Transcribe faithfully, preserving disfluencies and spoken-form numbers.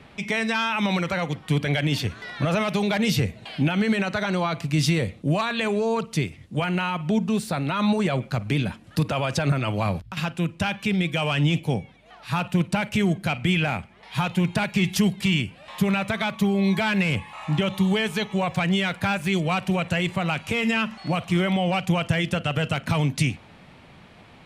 Kenya ama mnataka kututenganishe? Mnasema tuunganishe? Na mimi nataka niwahakikishie wale wote wanaabudu sanamu ya ukabila, tutawachana na wao. Hatutaki migawanyiko, hatutaki ukabila, hatutaki chuki. Tunataka tuungane ndio tuweze kuwafanyia kazi watu wa taifa la Kenya, wakiwemo watu wa Taita Taveta County.